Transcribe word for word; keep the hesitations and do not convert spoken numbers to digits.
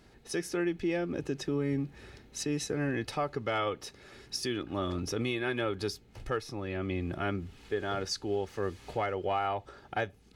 six thirty p.m. at the Tulane City Center to talk about student loans. I mean, I know just personally, I mean, I've been out of school for quite a while. I've